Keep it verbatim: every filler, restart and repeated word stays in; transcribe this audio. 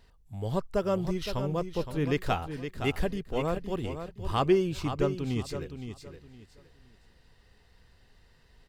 মহাত্মা গান্ধীর সংবাদপত্রে লেখা লেখাটি পড়ার পরে ভাবে এই সিদ্ধান্ত নিয়েছিলেন।